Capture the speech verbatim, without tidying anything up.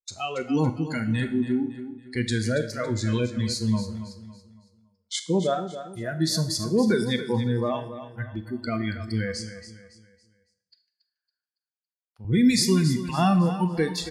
ale dlho kúkať nebudú, keďže zajtra už je letný slnovrat. Škoda, ja by som sa vôbec nepohneval, ak by kúkali až do jesene. Po vymyslení plánu opäť